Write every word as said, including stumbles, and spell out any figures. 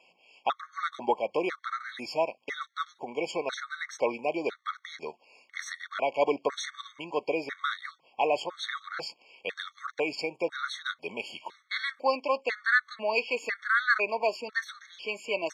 Aprobó la convocatoria para realizar el octavo Congreso Nacional Extraordinario del Partido, que se llevará a cabo el próximo domingo tres de mayo a las once horas en el World Trade Center de la Ciudad de México. El encuentro tendrá como eje central la renovación de su dirigencia nacional